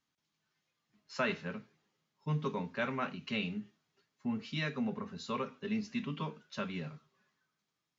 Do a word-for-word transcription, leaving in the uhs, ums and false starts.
Cypher, junto con Karma y Kane, fungía como profesor del Instituto Xavier.